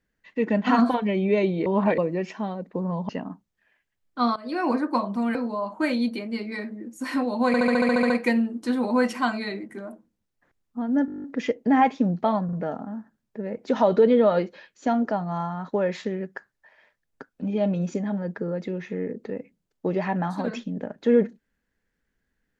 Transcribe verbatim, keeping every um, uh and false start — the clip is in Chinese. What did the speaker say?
就跟他放着粤语，偶尔我就唱普通话这样。嗯，因为我是广东人，我会一点点粤语，所以我会会跟，就是我会唱粤语歌。啊，那不是，那还挺棒的。对，就好多那种香港啊，或者是歌那些明星他们的歌，就是对我觉得还蛮好是，听的，就是